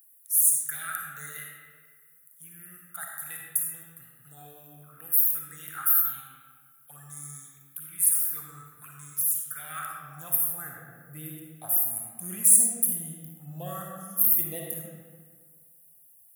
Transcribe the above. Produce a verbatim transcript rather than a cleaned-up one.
Sikap de inu kakilen timok mau lofe me afi oni turis femu oni sika nyafwe be afi turisin ti ma fenetre